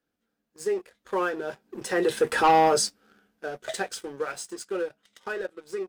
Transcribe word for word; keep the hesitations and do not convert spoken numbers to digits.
zinc primer intended for cars, uh, protects from rust. It's got a high level of zinc